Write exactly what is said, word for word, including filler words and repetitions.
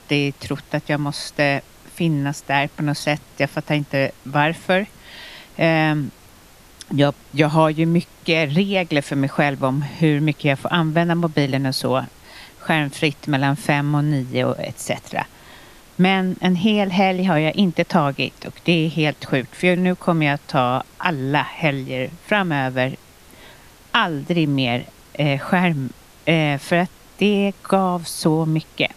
alltid trott att jag måste finnas där på något sätt. Jag fattar inte varför. Eh, jag, jag har ju mycket regler för mig själv om hur mycket jag får använda mobilen och så. Skärmfritt mellan fem och nio och et cetera. Men en hel helg har jag inte tagit och det är helt sjukt. För nu kommer jag ta alla helger framöver. Aldrig mer eh, skärm. Eh, för att det gav så mycket.